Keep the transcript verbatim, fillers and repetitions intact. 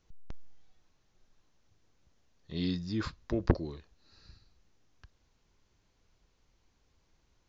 иди в попку